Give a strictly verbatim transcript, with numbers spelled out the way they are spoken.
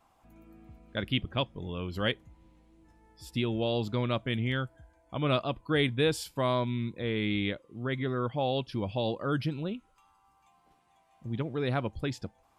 Got to keep a couple of those, right? Steel walls going up in here. I'm going to upgrade this from a regular haul to a haul urgently. We don't really have a place to